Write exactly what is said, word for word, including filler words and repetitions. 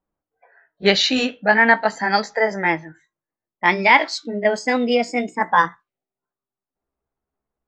I així van anar passant els tres mesos, tan llargs com deu ser un dia sense pa.